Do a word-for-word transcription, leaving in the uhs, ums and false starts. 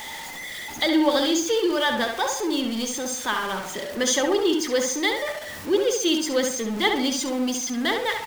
Al-Muɣlisi yura-d aṭas n yidlisen s taɛṛabt, maca win yettwassnen, win i s-yettwassen d adlis umi semman